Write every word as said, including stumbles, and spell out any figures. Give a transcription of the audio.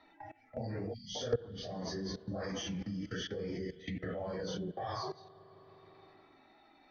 Under what circumstances might you be persuaded to provide us with passes?